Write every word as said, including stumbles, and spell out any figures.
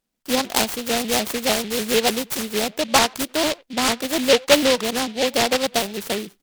कि हम ऐसे जाएँगे, ऐसे जाएँगे, ये वाली चीज़ें हैं, तो बाकी तो वहाँ के जो लोकल लोग हैं ना, वो ज़्यादा बताएँगे सही।